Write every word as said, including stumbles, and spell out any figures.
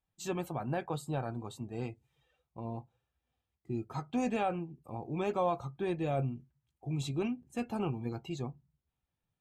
지점에서 만날 것이냐라는 것인데, 어, 그 각도에 대한 어, 오메가와 각도에 대한 공식은 세타는 오메가 t죠.